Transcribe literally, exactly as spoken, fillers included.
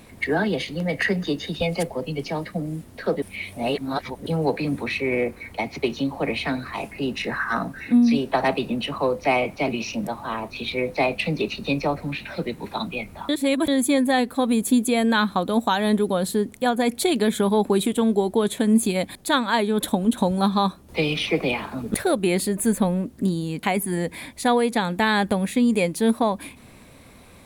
主要也是因为春节期间在国内的交通特别哎，因为我并不是来自北京或者上海可以直航，嗯、所以到达北京之后再再旅行的话，其实在春节期间交通是特别不方便的。谁不是现在 COVID 期间呢？好多华人如果是要在这个时候回去中国过春节，障碍就重重了哈。对，是的呀。嗯、特别是自从你孩子稍微长大懂事一点之后。